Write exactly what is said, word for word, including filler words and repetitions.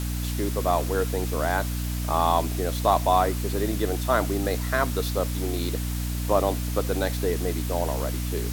scoop about where things are at. Um, you know, stop by, because at any given time we may have the stuff you need, but on but the next day it may be gone already too.